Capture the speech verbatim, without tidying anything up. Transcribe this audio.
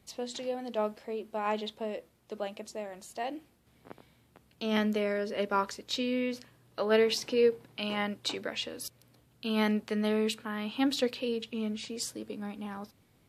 It's supposed to go in the dog crate, but I just put the blankets there instead. And there's a box of chews, a litter scoop, and two brushes. And then there's my hamster cage, and she's sleeping right now.